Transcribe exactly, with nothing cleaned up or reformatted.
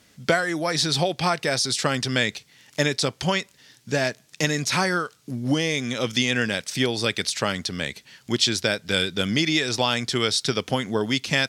Barry Weiss's whole podcast is trying to make. And it's a point that an entire wing of the internet feels like it's trying to make, which is that the, the media is lying to us to the point where we can't